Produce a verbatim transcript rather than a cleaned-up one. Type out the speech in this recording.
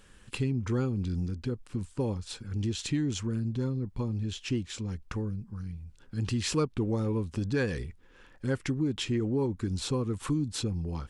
became drowned in the depth of thoughts, and his tears ran down upon his cheeks like torrent rain. And he slept a while of the day, after which he awoke and sought of food somewhat.